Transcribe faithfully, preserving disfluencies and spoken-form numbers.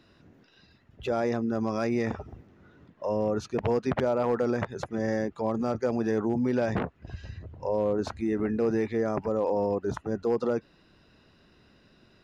चाय हमने मंगाई है और इसके बहुत ही प्यारा होटल है। इसमें कॉर्नर का मुझे रूम मिला है और इसकी ये विंडो देखे यहाँ पर, और इसमें दो तरह